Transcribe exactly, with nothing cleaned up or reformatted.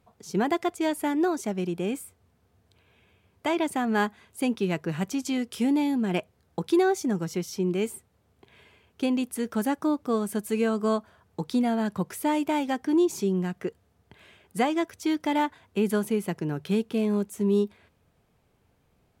島田克也さんのおしゃべりです。平さんはせんきゅうひゃくはちじゅうきゅうねん生まれ、沖縄市のご出身です。県立小座高校を卒業後、沖縄国際大学に進学。在学中から映像制作の経験を積み、